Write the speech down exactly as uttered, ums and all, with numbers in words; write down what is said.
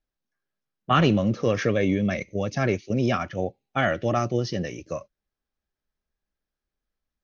马里蒙特是位于美国加利福尼亚州埃尔多拉多县的一个